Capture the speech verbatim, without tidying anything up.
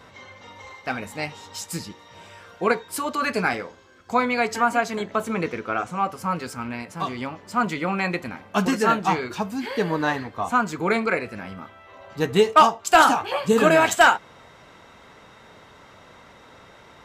ダメですね。執事。俺、相当出てないよ。小弓が一番最初に一発目出てるから、その後さんじゅうさんれん、さんじゅうよん、さんじゅうよんれん出てない。あ、出てない。あ、かぶってもないのか。さんじゅうごれんぐらい出てない、今。じゃあ、で、あ、来た！これは来た！